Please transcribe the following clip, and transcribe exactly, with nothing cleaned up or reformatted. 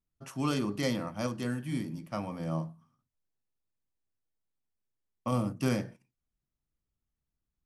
除了有电影儿还有电视剧，你看过没有？嗯，对。